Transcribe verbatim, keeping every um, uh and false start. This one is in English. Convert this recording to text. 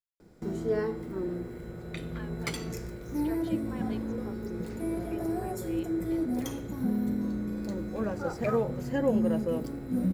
Yeah. Um, I'm like stretching my legs properly, feeling my weight in there. 올라서 새로 새로운 거라서.